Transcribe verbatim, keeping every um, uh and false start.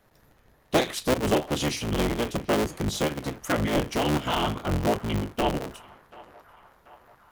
Dexter was opposition leader to both Conservative Premier John Hamm and Rodney MacDonald.